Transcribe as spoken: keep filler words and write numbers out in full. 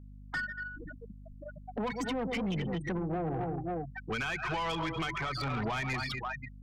What's your opinion of Mister War? When I quarrel with my cousin, wine is